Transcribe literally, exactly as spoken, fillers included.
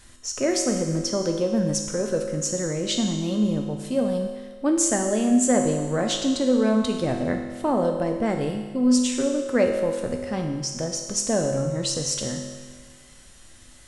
Scarcely had Matilda given this proof of consideration and amiable feeling when Sally and Zebby rushed into the room together, followed by Betty, who was truly grateful for the kindness thus bestowed on her sister.